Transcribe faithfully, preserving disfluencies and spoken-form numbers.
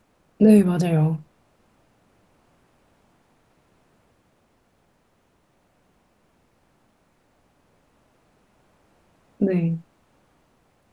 네, 맞아요. 네.